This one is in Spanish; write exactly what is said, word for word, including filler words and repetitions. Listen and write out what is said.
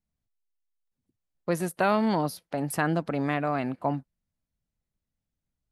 Pues estábamos pensando primero en